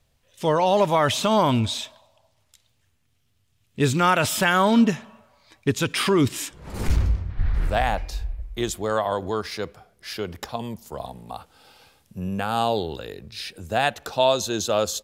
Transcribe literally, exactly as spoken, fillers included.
for all of our songs is not a sound, it's a truth. That is where our worship should come from. Knowledge. That causes us